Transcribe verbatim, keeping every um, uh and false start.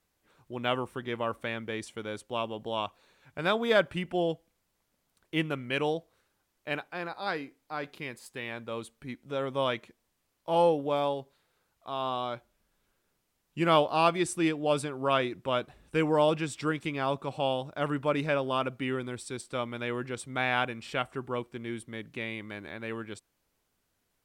We'll never forgive our fan base for this, blah, blah, blah. And then we had people in the middle, and and I I can't stand those people. They're like, oh, well, uh, you know, obviously it wasn't right, but they were all just drinking alcohol. Everybody had a lot of beer in their system, and they were just mad, and Schefter broke the news mid-game, and, and they were just...